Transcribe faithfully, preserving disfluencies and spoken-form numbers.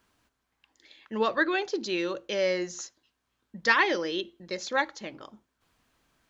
And what we're going to do is dilate this rectangle.